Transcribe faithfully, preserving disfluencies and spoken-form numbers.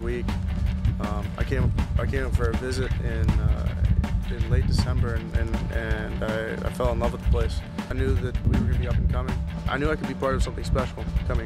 week. Um, I came I came up for a visit in uh, in late December, and and, and I, I fell in love with the place. I knew that we were going to be up and coming. I knew I could be part of something special coming.